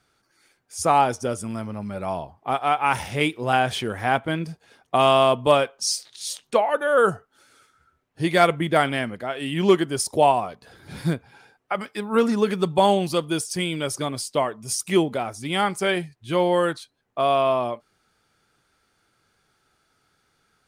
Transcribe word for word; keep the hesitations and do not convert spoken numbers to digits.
size doesn't limit them at all. I, I, I hate last year happened, uh, but starter, he got to be dynamic. I, you look at this squad. I mean, really look at the bones of this team that's going to start. The skill guys, Deontay, George, uh,